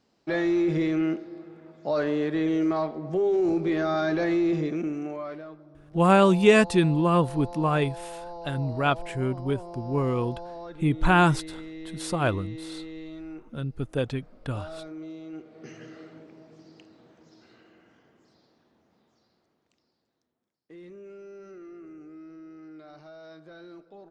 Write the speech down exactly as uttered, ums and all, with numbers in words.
عليهم غير المغضوب عليهم ولا. While yet in love with life and raptured with the world, he passed to silence and pathetic dust.